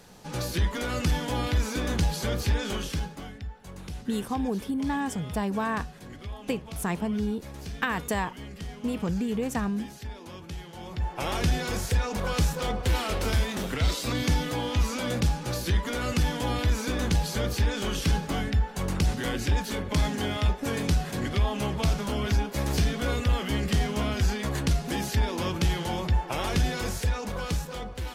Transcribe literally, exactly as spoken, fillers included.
มีข้อมูลที่น่าสนใจว่าติดสายพันธุ์นี้อาจจะมีผลดีด้วยซ้ำ